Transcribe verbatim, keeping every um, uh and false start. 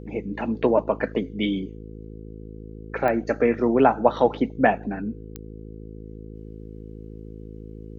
เห็นทำตัวปกติดีใครจะไปรู้ล่ะว่าเขาคิดแบบนั้น